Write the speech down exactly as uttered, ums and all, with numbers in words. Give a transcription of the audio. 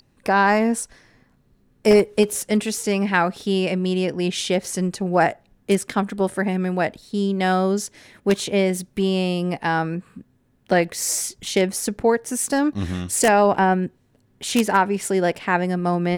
guys, it it's interesting how he immediately shifts into what is comfortable for him and what he knows, which is being um like Shiv's support system. Mm-hmm. So um she's obviously like having a moment